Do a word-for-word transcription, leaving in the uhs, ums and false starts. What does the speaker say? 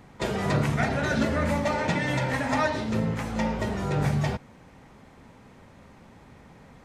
عندنا شكرا مبارك الحاج